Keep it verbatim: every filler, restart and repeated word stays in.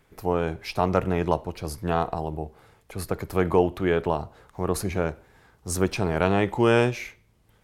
tvoje štandardné jedlá počas dňa, alebo čo sú také tvoje go-to jedlá? Hovoril si, že zväčša neraňajkuješ,